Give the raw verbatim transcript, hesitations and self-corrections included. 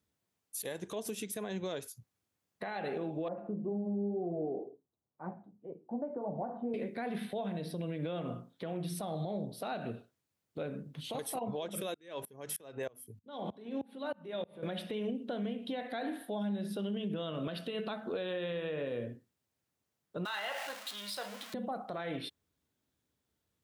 Certo? E qual sushi que você mais gosta? Cara, eu gosto do. aqui- é, Como é que é o Hot é Califórnia, se eu não me engano, que é um de salmão, sabe? É, só Hot, salmão. Hot Philadelphia, Hot Philadelphia. Não, tem o Filadélfia, mas tem um também que é Califórnia, se eu não me engano. Mas tem tá, é, na época que isso é muito tempo atrás.